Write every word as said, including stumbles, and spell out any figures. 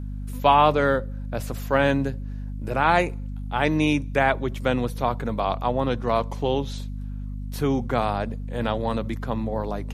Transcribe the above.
father, as a friend, that I I need that which Ben was talking about. I want to draw close to God, and I want to become more like